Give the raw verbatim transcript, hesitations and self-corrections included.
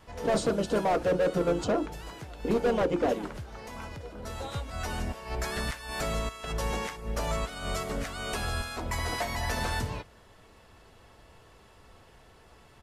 First सेमिस्टरमा अध्ययनरत हुनुहुन्छ rhythm अधिकारी।